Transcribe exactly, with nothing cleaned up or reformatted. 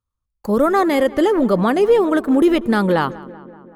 Corona நேரத்துல உங்க மனைவி உங்களுக்கு முடி வெட்டினாங்களா?